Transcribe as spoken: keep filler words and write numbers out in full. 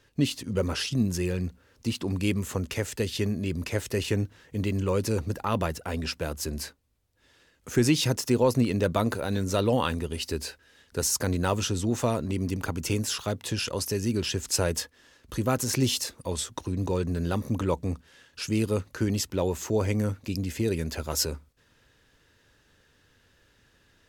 Nicht über Maschinenseelen, dicht umgeben von Käfterchen neben Käfterchen, in denen Leute mit Arbeit eingesperrt sind. Für sich hat de Rosny in der Bank einen Salon eingerichtet. Das skandinavische Sofa neben dem Kapitänsschreibtisch aus der Segelschiffzeit. Privates Licht aus grün-goldenen Lampenglocken, schwere königsblaue Vorhänge gegen die Ferienterrasse.